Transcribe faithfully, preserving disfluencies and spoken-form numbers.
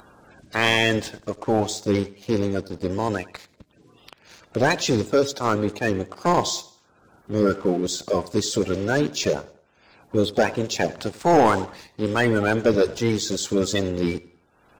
and of course the healing of the demonic. But actually the first time we came across miracles of this sort of nature was back in chapter four, and you may remember that Jesus was in the